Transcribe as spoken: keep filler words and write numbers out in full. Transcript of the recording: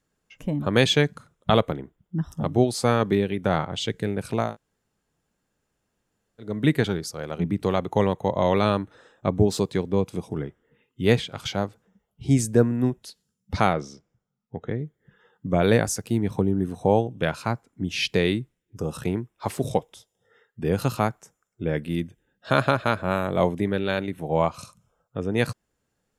כן. המשק על הפנים. נכון. הבורסה בירידה, השקל נחלש, גם בלי קשר לישראל, הריבית עולה בכל העולם, הבורסות יורדות וכו'. יש עכשיו הזדמנות פז, אוקיי? בעלי עסקים יכולים לבחור באחת משתי דרכים הפוכות. דרך אחת, להגיד, הא הא הא הא, לעובדים אין לאן לברוח. אז אני